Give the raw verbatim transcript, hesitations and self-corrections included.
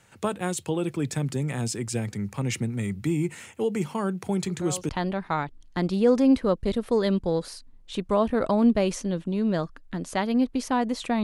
But as politically tempting as exacting punishment may be, it will be hard pointing to a specific tender heart, and yielding to a pitiful impulse, she brought her own basin of new milk, and setting it beside the stranger,